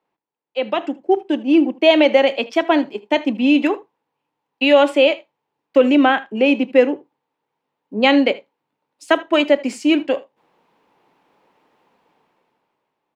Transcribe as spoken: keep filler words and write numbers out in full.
e batu kuɓtodiingu temedere e capanɗe tati biijo I O C to Lima leydi Peru ñande sappo e tati silto